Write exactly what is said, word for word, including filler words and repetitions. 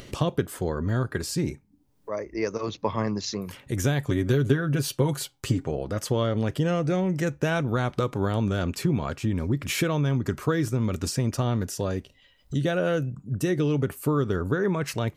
puppet for America to see. Right. Yeah, those behind the scenes. Exactly. They're they're just spokespeople. That's why I'm like, you know, don't get that wrapped up around them too much. You know, we could shit on them, we could praise them, but at the same time, it's like you gotta dig a little bit further. Very much like